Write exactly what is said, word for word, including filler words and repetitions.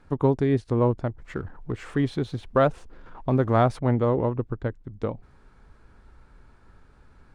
Difficulty is the low temperature, which freezes his breath on the glass window of the protective dome.